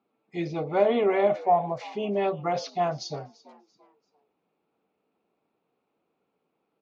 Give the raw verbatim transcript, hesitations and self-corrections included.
is a very rare form of female breast cancer.